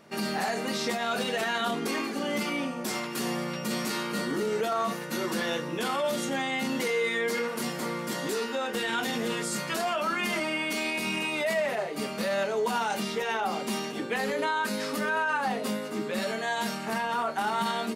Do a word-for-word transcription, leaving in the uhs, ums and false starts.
as they shouted out with glee, Rudolph the red-nosed reindeer, you'll go down in history. Yeah, you better watch out, you better not cry, you better not pout. I'm